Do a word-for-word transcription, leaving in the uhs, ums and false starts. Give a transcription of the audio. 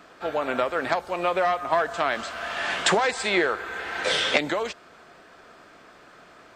one another and help one another out in hard times. Twice a year in Goshen.